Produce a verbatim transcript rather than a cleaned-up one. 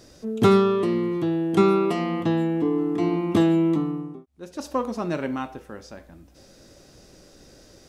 Let's just focus on the remate for a second.